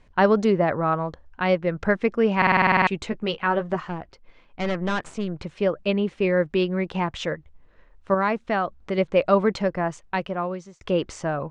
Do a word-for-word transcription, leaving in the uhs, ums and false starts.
I will do that, Ronald. I have been perfectly happy you took me out of the hut, and have not seemed to feel any fear of being recaptured, for I felt that if they overtook us, I could always escape so.